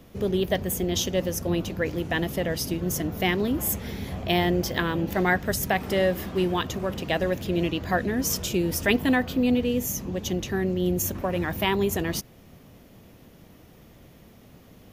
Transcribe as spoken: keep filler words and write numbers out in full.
I believe that this initiative is going to greatly benefit our students and families, and um, from our perspective, we want to work together with community partners to strengthen our communities, which in turn means supporting our families and our students.